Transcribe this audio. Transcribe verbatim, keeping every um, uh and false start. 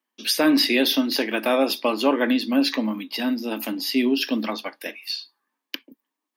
Les substàncies són secretades pels organismes com a mitjans defensius contra els bacteris.